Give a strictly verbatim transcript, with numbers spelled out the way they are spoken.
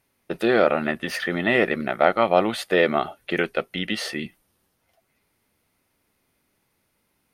Ja tööalane diskrimineerimine väga valus teema, kirjutab B B C.